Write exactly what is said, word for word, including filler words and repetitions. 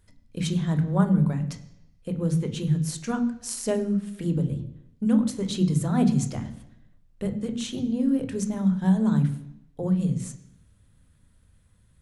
If she had one regret, it was that she had struck so feebly, not that she desired his death, but that she knew it was now her life or his.